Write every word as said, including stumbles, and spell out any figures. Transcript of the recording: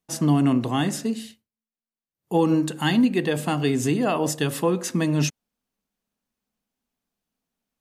neununddreißig. Und einige der Pharisäer aus der Volksmenge